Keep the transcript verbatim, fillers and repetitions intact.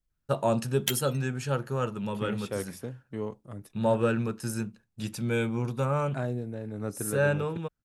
Antidepresan diye bir şarkı vardı, Mabel Kimin Matiz'in. şarkısı? Yo, anti. Ha. Mabel Matiz'in Gitme Buradan Aynen aynen, Sen hatırladım hatırladım. Olma.